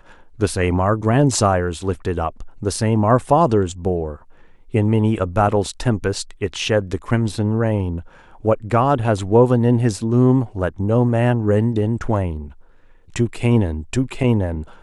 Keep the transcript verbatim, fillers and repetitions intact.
The same our grandsires lifted up, the same our fathers bore. In many a battle's tempest it shed the crimson rain. What God has woven in his loom, let no man rend in twain. To Canaan, to Canaan,